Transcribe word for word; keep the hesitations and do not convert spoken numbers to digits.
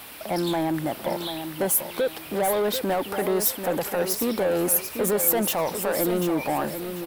and lamb nipple. This thick yellowish milk produced for the first few days is essential for any newborn.